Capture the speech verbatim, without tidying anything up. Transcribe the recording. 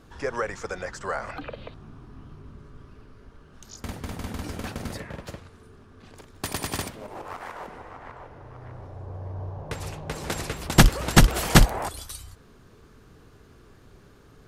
Get ready for the next round.